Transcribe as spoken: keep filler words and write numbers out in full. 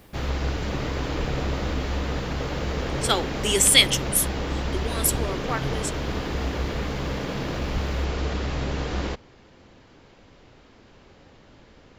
So, the essentials, the ones who are a part of this.